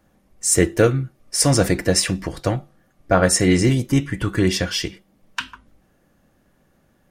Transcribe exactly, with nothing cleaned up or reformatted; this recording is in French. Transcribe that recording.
Cet homme, sans affectation pourtant, paraissait les éviter plutôt que les chercher.